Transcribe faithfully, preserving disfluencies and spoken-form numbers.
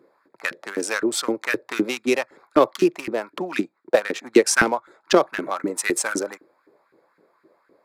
kétezer-huszonkettő végére a két éven túli peres ügyek száma csaknem harminchét százalék.